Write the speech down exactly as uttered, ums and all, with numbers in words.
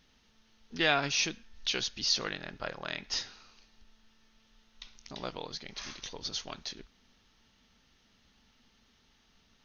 Yeah, I should just be sorting it by length. The level is going to be the closest one to the